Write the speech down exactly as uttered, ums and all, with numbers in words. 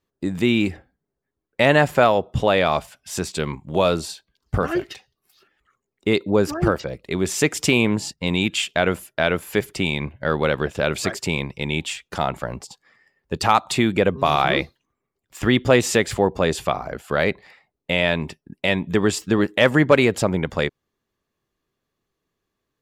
the N F L playoff system was perfect. Right. It was right. perfect. It was six teams in each out of out of fifteen or whatever, out of sixteen right. in each conference. The top two get a bye. Mm-hmm. Three plays six, four plays five, right? And and there was there was everybody had something to play